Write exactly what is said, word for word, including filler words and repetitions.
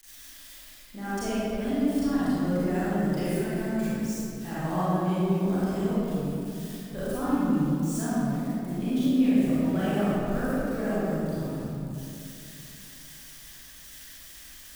Now take plenty of time to look around the different countries, have all the men you want to help you, but find me, somewhere, an engineer that will lay out a perfect railroad plan.